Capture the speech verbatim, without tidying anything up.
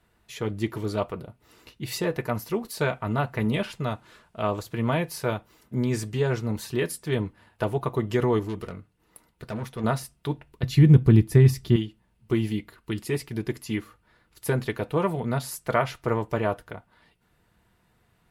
еще от Дикого Запада. И вся эта конструкция, она, конечно, воспринимается неизбежным следствием того, какой герой выбран. Потому что у нас тут, очевидно, полицейский боевик, полицейский детектив, в центре которого у нас страж правопорядка.